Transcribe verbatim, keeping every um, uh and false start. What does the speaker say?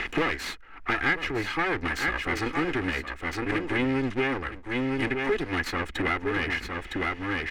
Twice, I actually hired myself as an undermate, as an Greenland whaler, and acquitted myself to admiration.